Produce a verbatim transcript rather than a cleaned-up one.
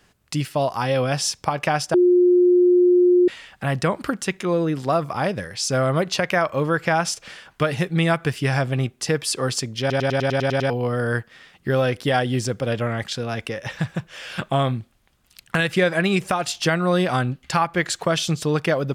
default iOS podcast. And I don't particularly love either. So I might check out Overcast, but hit me up if you have any tips or suggestions, or you're like, yeah, I use it, but I don't actually like it. um, and if you have any thoughts generally on topics, questions to look at with the